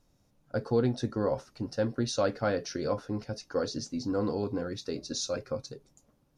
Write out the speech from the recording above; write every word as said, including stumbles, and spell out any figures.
According to Grof, contemporary psychiatry often categorizes these non-ordinary states as psychotic.